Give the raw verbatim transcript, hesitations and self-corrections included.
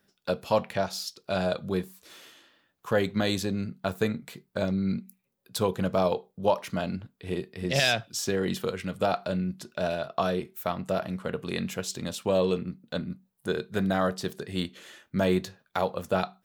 a podcast uh, with Craig Mazin, I think, um, talking about Watchmen, his, his yeah. series version of that, and uh, I found that incredibly interesting as well, and and the the narrative that he made out of that